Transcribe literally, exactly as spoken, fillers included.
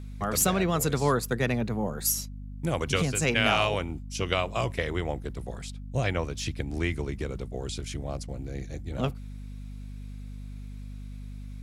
If somebody wants boys. a divorce, they're getting a divorce. No, but Joe says no, no, and she'll go, okay, we won't get divorced. Well, I know that she can legally get a divorce if she wants one. They, you know. Look.